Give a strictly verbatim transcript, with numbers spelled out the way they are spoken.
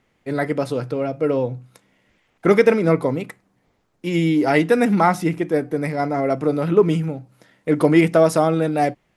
en la que pasó esto, ¿verdad? Pero creo que terminó el cómic. Y ahí tenés más si es que te, tenés ganas ahora, pero no es lo mismo. El cómic está basado en la